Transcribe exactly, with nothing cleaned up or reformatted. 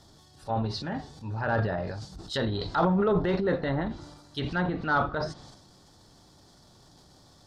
Form इसमें भरा जाएगा। चलिए अब हम लोग देख लेते हैं कितना कितना आपका